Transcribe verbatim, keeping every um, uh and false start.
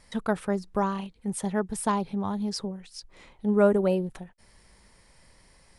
took her for his bride, and set her beside him on his horse, and rode away with her.